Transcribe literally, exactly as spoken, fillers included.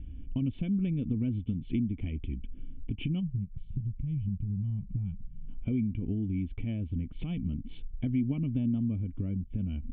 On assembling at the residence indicated, the chinovniks had occasion to remark that, owing to all these cares and excitements, every one of their number had grown thinner.